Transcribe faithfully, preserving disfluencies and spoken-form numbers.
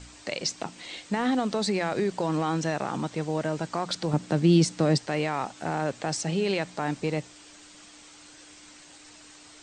tuotteista. Nämähän on tosiaan Y K:n lanseeraamat jo vuodelta kaksituhattaviisitoista ja ää, tässä hiljattain pidettiin